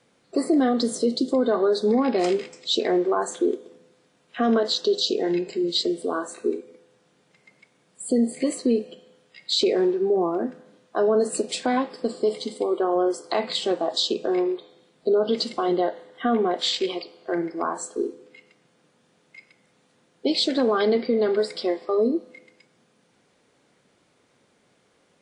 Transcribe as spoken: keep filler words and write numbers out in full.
This amount is fifty-four dollars more than she earned last week. How much did she earn in commissions last week? Since this week she earned more, I want to subtract the fifty-four dollars extra that she earned in order to find out how much she had earned last week. Make sure to line up your numbers carefully.